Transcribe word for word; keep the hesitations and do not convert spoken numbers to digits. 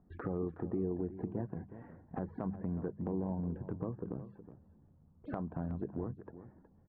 strove to deal with together as something that belonged to both of us. Sometimes it worked,